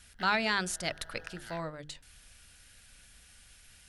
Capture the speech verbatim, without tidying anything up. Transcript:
Marianne stepped quickly forward.